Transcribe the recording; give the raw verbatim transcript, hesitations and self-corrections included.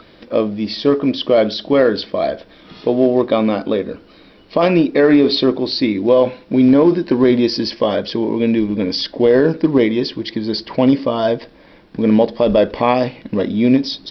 of the circumscribed square is five, but we'll work on that later. Find the area of circle C. Well, we know that the radius is five, so what we're going to do, we're going to square the radius, which gives us twenty-five. We're going to multiply by pi and write units.